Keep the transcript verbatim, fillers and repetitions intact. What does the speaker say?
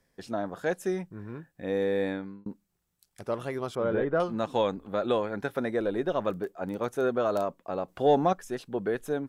שניים וחצי. אתה הולך להגיד משהו על הלידר? נכון, לא, אני תכף אני אגיע ללידר, אבל אני רוצה לדבר על הפרו מקס, יש בו בעצם